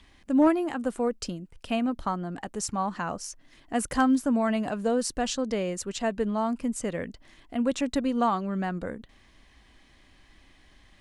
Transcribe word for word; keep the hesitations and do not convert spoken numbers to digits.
The morning of the fourteenth came upon them at the small house, as comes the morning of those special days which have been long considered, and which are to be long remembered.